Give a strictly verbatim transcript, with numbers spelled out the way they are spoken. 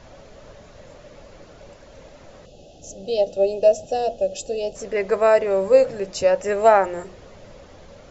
сбер твой недостаток что я тебе говорю выключи от ивана